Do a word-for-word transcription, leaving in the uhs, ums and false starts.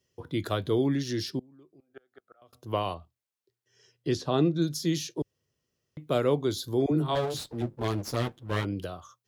auch die katholische Schule untergebracht war. Es handelt sich um ein barockes Wohnhaus mit Mansardwalmdach.